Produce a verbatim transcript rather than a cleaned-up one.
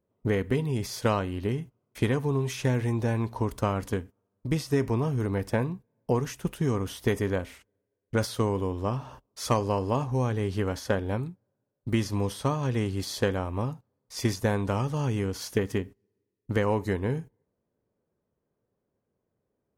ve Beni İsrail'i Firavun'un şerrinden kurtardı. Biz de buna hürmeten oruç tutuyoruz dediler. Resulullah sallallahu aleyhi ve sellem, biz Musa aleyhisselama sizden daha layığız dedi ve o günü